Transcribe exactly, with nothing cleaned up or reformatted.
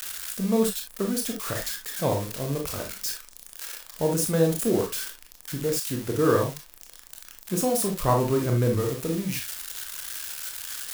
the most aristocratic element on the planet, while this man Fort, who rescued the girl, is also probably a member of the Legion.